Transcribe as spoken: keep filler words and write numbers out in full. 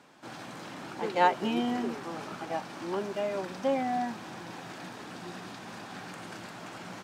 I got in. I got one guy over there.